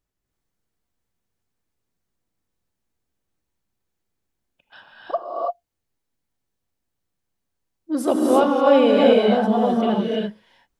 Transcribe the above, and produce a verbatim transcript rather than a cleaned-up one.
بالظبط. هو الموبايل ايوه زي ما انا قلت لك